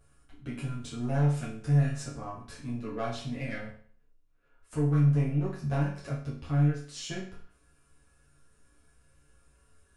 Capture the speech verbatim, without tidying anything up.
began to laugh and dance about in the rushing air, for when they looked back at the pirate ship,